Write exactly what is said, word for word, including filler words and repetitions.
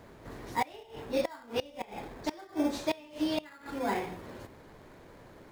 अरे ये तो अंग्रेज है, चलो पूछते हैं कि ये यहाँ क्यों आए।